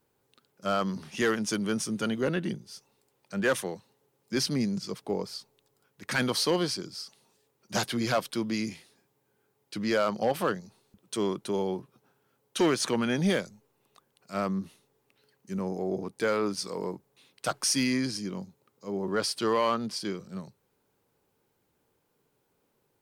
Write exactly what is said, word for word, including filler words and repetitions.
um, here in Saint Vincent and the Grenadines. And therefore, this means, of course, the kind of services that we have to be to be um, offering to, to tourists coming in here. Um, you know, our hotels, our taxis, you know, our restaurants, you, you know.